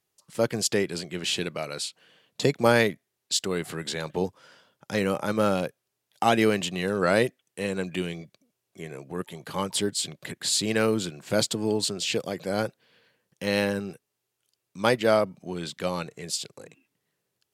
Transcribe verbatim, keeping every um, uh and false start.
fucking state doesn't give a shit about us. Take my story, for example. I, you know, I'm a audio engineer, right? And I'm doing, you know, working concerts and casinos and festivals and shit like that. And my job was gone instantly.